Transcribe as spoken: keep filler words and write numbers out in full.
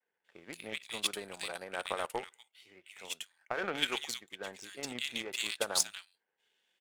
ebiri n'ekitundu then omulala naye n'atwalako ekitundu. Ate nno nyinza okujjukiza nti N U P yakyusa namu